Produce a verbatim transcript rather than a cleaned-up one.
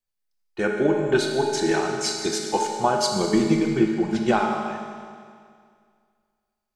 Der Boden des Ozeans ist oftmals nur wenige Millionen Jahre alt.